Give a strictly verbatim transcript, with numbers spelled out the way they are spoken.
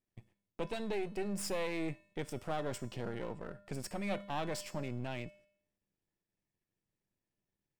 But then they didn't say if the progress would carry over, because it's coming out August twenty-ninth.